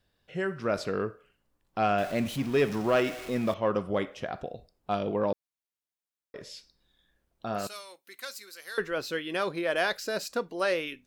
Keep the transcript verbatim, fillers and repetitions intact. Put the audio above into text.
hairdresser, uh, and he lived right in the heart of Whitechapel, uh, where all the place. Uh, so, because he was a hairdresser, you know, he had access to blades.